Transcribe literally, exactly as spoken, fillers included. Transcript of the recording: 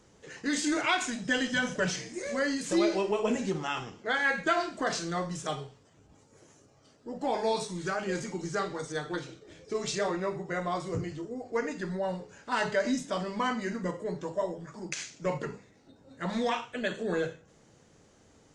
You should ask intelligent questions. Where you see, so when you man, a dumb question now be some. We call law schools and you see could be some question question. So she on your group house when you when you one I can East and mammy you know come to call group dump him. And moi and a coin.